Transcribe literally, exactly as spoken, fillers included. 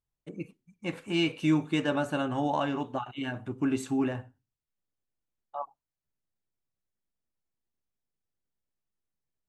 اف اي كيو كده مثلا، هو اه يرد عليها بكل سهولة. اه.